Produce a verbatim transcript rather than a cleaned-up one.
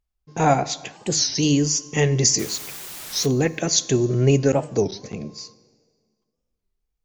Asked to cease and desist, so let us do neither of those things.